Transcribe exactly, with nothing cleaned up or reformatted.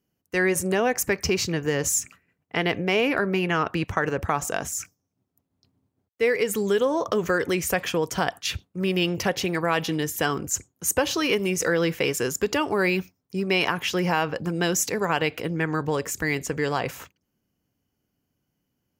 There is no expectation of this, and it may or may not be part of the process. There is little overtly sexual touch, meaning touching erogenous zones, especially in these early phases, but don't worry, you may actually have the most erotic and memorable experience of your life.